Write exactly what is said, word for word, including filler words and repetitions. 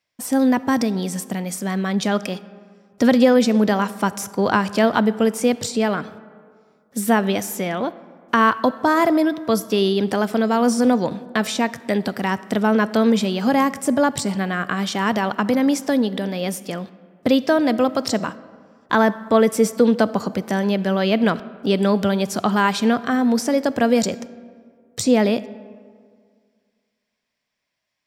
Sil napadení ze strany své manželky. Tvrdil, že mu dala facku a chtěl, aby policie přijela. Zavěsil a o pár minut později jim telefonoval znovu, avšak tentokrát trval na tom, že jeho reakce byla přehnaná a žádal, aby na místo nikdo nejezdil. Prý to nebylo potřeba. Ale policistům to pochopitelně bylo jedno. Jednou bylo něco ohlášeno a museli to prověřit. Přijeli